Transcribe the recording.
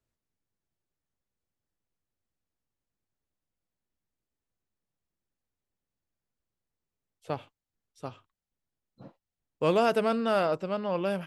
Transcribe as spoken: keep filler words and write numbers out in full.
صح. صح. والله اتمنى اتمنى والله يا